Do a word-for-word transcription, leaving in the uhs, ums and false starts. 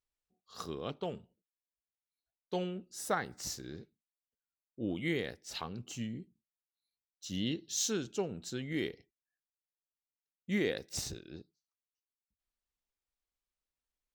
河动，冬塞迟，五月长居，即示众之月，月耻。